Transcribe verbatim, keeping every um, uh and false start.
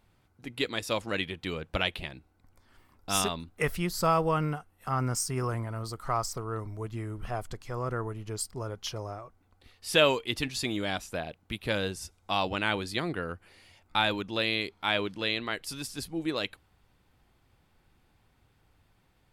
to get myself ready to do it, but I can. Um, so if you saw one on the ceiling and it was across the room, would you have to kill it or would you just let it chill out? So it's interesting you asked that because uh, when I was younger, I would lay I would lay in my so this this movie like